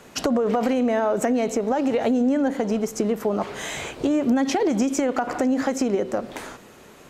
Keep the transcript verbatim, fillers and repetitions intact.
чтобы во время занятий в лагере они не находились в телефонах. И вначале дети как-то не хотели это